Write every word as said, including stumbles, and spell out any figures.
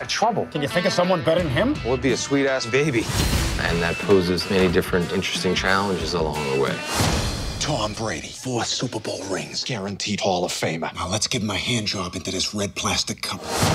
trouble. Can you think of someone better than him? Would be a sweet-ass baby. And that poses many different interesting challenges along the way. Tom Brady, four Super Bowl rings, guaranteed Hall of Famer. Now let's give him a hand job into this red plastic cup.